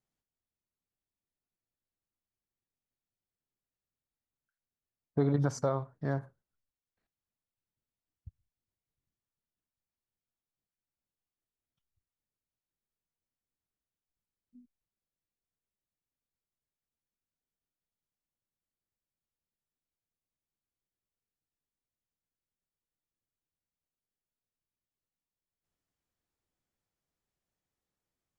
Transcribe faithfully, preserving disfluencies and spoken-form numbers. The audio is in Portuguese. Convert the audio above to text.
De organização, yeah.